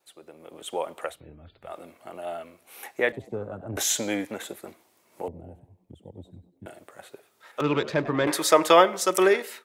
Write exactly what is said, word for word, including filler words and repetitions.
with them. It was what impressed me the most about them, and um, yeah, just the, and the smoothness of them more than anything was what was you know, impressive. A little bit temperamental sometimes, I believe.